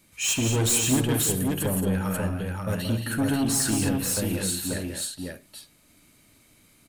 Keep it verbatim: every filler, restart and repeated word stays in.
She was beautiful from behind, but he couldn't see her face yet.